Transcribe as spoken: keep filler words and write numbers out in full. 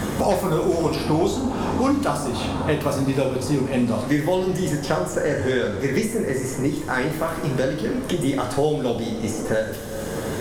offene Ohren stoßen und dass sich etwas in dieser Beziehung ändert. Wir wollen diese Chance erhöhen. Wir wissen, es ist nicht einfach in Belgien. Die Atomlobby ist äh,